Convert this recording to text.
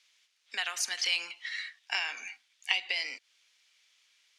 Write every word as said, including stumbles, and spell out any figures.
metalsmithing. Um, I'd been